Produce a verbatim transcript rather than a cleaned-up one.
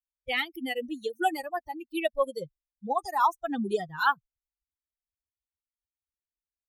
Tank நிரம்பி எவ்வளவு நேரமா தண்ணி கீழே போகுது, மோட்டர் ஆஃப் பண்ண முடியாதா?